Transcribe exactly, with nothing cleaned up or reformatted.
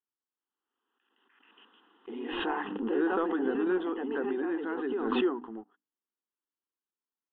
Exacto, yo estaba pensando en eso y también en esa sensación, como